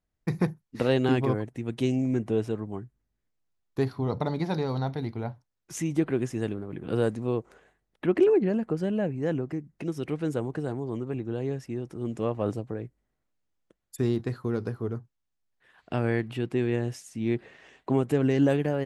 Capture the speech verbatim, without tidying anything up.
Re nada que Tipo, ver, tipo, ¿quién inventó ese rumor? te juro, para mí que salió de una película. Sí, yo creo que sí salió una película. O sea, tipo, creo que la mayoría de las cosas de la vida, lo que, que nosotros pensamos que sabemos son de películas y así, son todas falsas por ahí. Sí, te juro, te juro. A ver, yo te voy a decir, como te hablé de la gravedad.